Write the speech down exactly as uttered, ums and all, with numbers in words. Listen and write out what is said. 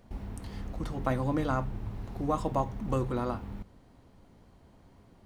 กูโทรไปเขาก็ไม่รับกูว่าเขาบล็อกเบอร์กูแล้วล่ะ